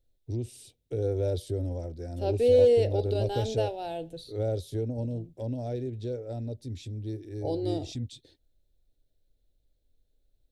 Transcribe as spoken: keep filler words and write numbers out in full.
Rus e, versiyonu vardı, yani Rus Tabii o hatunları dönem de Natasha vardır. versiyonu, Hı onu hı. onu ayrıca anlatayım şimdi, e, bir Onu işim ç-